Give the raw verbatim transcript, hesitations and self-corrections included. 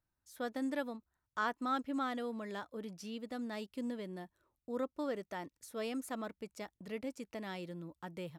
സ്വതന്ത്രവും ആത്മാഭിമാനവുമുള്ള ഒരു ജീവിതം നയിക്കുന്നുവെന്ന് ഉറപ്പുവരുത്താൻ സ്വയം സമർപ്പിച്ച ദൃഢചിത്തനായിരുന്നു അദ്ദേഹം.